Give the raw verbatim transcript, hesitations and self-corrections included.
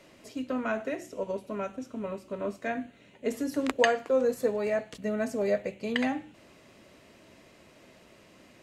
Jitomates o dos tomates, como los conozcan. Este es un cuarto de cebolla, de una cebolla pequeña.